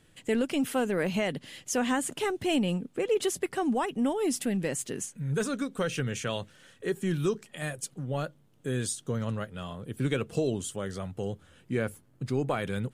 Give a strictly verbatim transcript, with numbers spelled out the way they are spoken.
They're looking further ahead. So has campaigning really just become white noise to investors? That's a good question, Michelle. If you look at what is going on right now, if you look at the polls, for example, you have Joe Biden